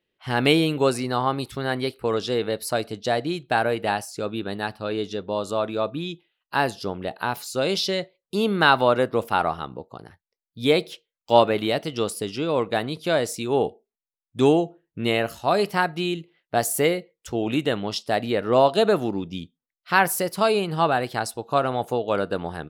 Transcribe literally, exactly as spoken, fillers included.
همه این گزینه‌ها میتونن یک پروژه وبسایت جدید برای دستیابی به نتایج بازاریابی از جمله افزایش این موارد رو فراهم بکنن. یک، قابلیت جستجوی ارگانیک یا اس ای او. دو، نرخ‌های تبدیل. و سه، تولید مشتری راغب ورودی. هر ستای اینها برای کسب و کار ما فوق‌العاده مهم.